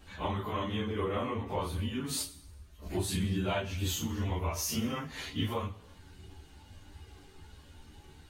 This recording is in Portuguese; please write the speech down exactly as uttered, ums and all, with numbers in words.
Há uma economia melhorando no pós-vírus, possibilidade de que surja uma vacina e vantagem.